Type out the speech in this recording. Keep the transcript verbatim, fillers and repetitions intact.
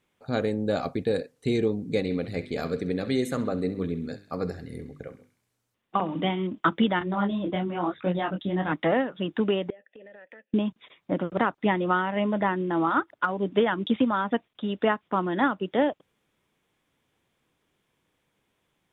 කාරෙන්ද අපිට තේරුම් ගැනීමට හැකියාව තිබෙනවා. අපි ඒ සම්බන්ධයෙන් මුලින්ම අවධානය යොමු කරමු. ඔව් දැන් අපි දන්නවනේ දැන් මේ ඕස්ට්‍රේලියාව කියන රට ඍතු භේදයක් තියෙන රටක්නේ. ඒකෝට අපි අනිවාර්යයෙන්ම දන්නවා අවුරුද්දේ යම්කිසි මාස කීපයක් පමණ අපිට